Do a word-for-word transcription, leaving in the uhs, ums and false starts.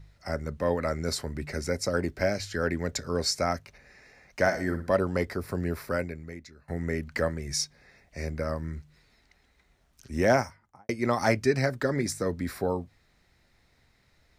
on the boat on this one because that's already passed. You already went to Earl Stock, got your butter maker from your friend, and made your homemade gummies. And um, yeah, I, you know, I did have gummies though before